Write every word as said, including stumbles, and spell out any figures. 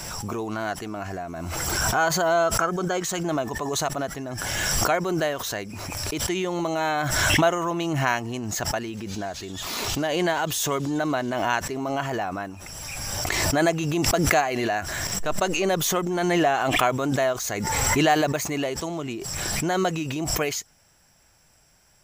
grow ng ating mga halaman. Uh, sa carbon dioxide naman, kung pag-usapan natin ng carbon dioxide, ito yung mga maruruming hangin sa paligid natin na ina-absorb naman ng ating mga halaman na nagiging pagkain nila. Kapag inabsorb na nila ang carbon dioxide, ilalabas nila itong muli na magiging fresh